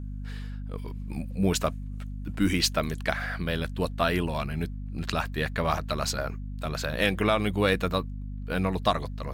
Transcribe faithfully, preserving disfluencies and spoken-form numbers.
muista pyhistä, mitkä meille tuottaa iloa, niin nyt, nyt lähti ehkä vähän tällaiseen, tällaiseen. En kyllä niin kuin, ei tätä, en ollut tarkoittanut,